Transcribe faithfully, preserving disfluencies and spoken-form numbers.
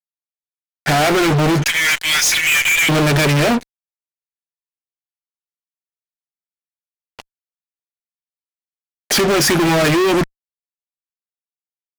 Ah, pero por último me va a ser millonario con la caridad. Sí, pues sí, como ayuda.